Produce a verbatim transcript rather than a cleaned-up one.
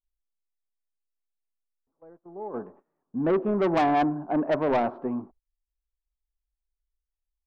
declares the Lord, making the land an everlasting